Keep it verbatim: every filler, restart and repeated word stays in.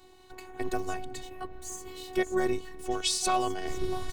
and delight. Get ready for Salome.